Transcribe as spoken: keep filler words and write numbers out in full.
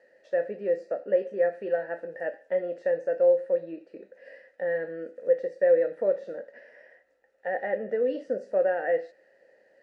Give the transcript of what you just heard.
their videos, but lately I feel I haven't had any chance at all for YouTube, um, which is very unfortunate. Uh, and the reasons for that is